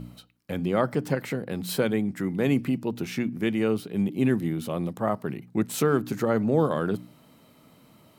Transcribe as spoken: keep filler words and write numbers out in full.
and the architecture and setting drew many people to shoot videos and interviews on the property, which served to drive more artists